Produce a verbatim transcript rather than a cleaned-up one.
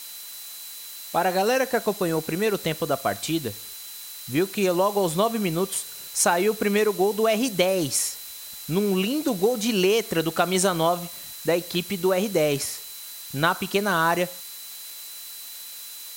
Para a galera que acompanhou o primeiro tempo da partida, viu que logo aos nove minutos saiu o primeiro gol do R dez, num lindo gol de letra do camisa nove da equipe do R dez, na pequena área.